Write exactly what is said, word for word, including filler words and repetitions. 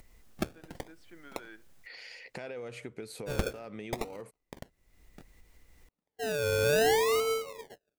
Nesse filme, velho. Cara, eu acho que o pessoal tá meio órfão.